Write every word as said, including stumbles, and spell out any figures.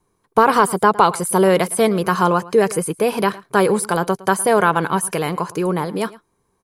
Parhaassa tapauksessa löydät sen, mitä haluat työksesi tehdä, tai uskallat ottaa seuraavan askeleen kohti unelmia.